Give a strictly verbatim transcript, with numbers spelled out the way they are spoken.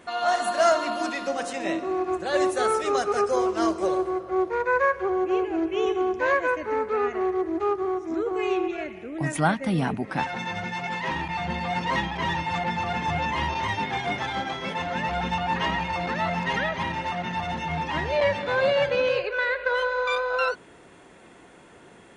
Aj zdravni budi domaćine, zdravica svima tako naokolo. Vino piju dvadeset drugara, sluga im je Dunav. Od Zlata jabuka.